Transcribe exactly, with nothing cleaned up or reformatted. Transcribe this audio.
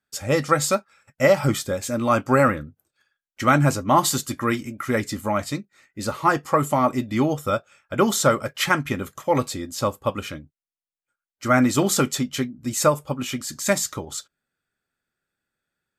hairdresser, air hostess and librarian. Joanne has a master's degree in creative writing, is a high-profile indie author and also a champion of quality in self-publishing. Joanne is also teaching the Self-Publishing Success course.